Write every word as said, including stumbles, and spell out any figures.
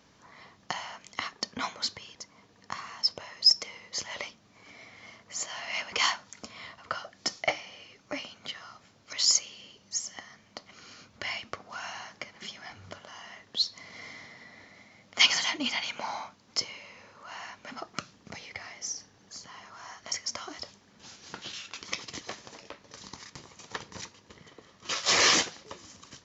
um, at normal speed as opposed to slowly. So here we go. I've got a range of receipts and paperwork and a few envelopes, things I don't need anymore to uh, move up for you guys. So uh, let's get started.